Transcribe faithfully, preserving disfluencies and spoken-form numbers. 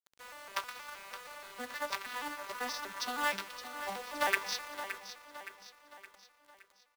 The time of